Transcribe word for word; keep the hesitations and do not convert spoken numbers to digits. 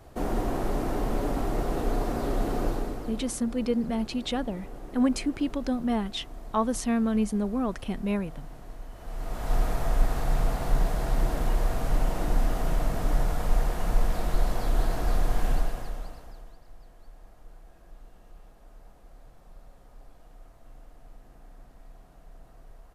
They just simply didn't match each other, and when two people don't match, all the ceremonies in the world can't marry them.